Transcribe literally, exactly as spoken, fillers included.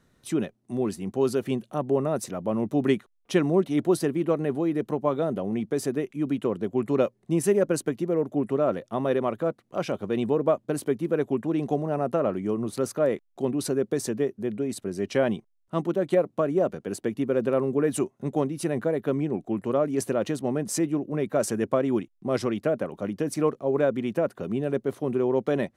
mulți din poză fiind abonați la banul public. Cel mult, ei pot servi doar nevoii de propaganda unui P S D iubitor de cultură. Din seria perspectivelor culturale am mai remarcat, așa că veni vorba, perspectivele culturii în comuna natală a lui Ionuț Răscaie, condusă de P S D de doisprezece ani. Am putea chiar paria pe perspectivele de la Lungulețu, în condițiile în care căminul cultural este la acest moment sediul unei case de pariuri. Majoritatea localităților au reabilitat căminele pe fonduri europene.